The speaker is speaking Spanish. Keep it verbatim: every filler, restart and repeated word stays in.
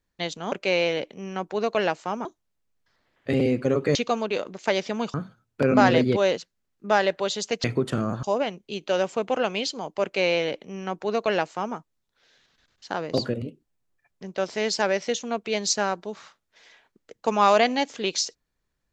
¿no? Porque no pudo con la fama. Eh, creo que... El chico murió, falleció muy joven. Pero vale, no pues, vale, pues este chico escucha joven y todo fue por lo mismo, porque no pudo con la fama, ¿sabes? Ok. Entonces a veces uno piensa, uf, como ahora en Netflix